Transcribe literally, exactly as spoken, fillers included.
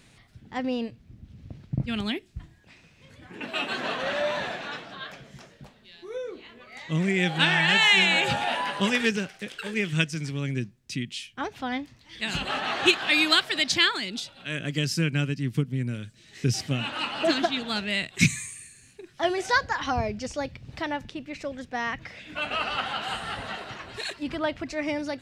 I mean... You want to learn? Only if uh, right. Hudson, only if it's, only if Hudson's willing to teach. I'm fine. Yeah. He, are you up for the challenge? I, I guess so. Now that you put me in a this spot. Don't you love it? I mean, it's not that hard. Just like kind of keep your shoulders back. You could like put your hands like